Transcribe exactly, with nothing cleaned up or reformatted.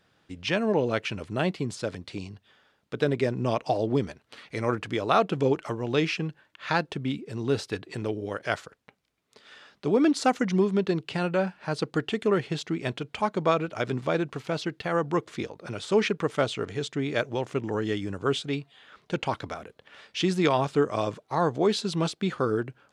the general election of nineteen seventeen, but then again, not all women. In order to be allowed to vote, a relation had to be enlisted in the war effort. The women's suffrage movement in Canada has a particular history, and to talk about it, I've invited Professor Tara Brookfield, an associate professor of history at Wilfrid Laurier University, to talk about it. She's the author of Our Voices Must Be Heard,